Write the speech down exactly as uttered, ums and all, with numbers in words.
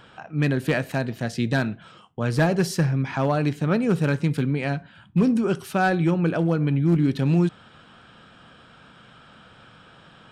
من الفئة الثالثة سيدان، وزاد السهم حوالي ثمانية وثلاثين بالمئة منذ إقفال يوم الأول من يوليو تموز